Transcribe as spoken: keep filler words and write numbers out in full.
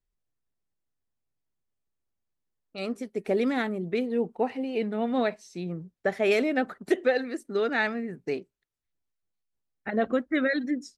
يعني انت بتتكلمي عن البيج والكحلي ان هما وحشين، تخيلي انا كنت بلبس لون عامل ازاي. انا كنت بلبس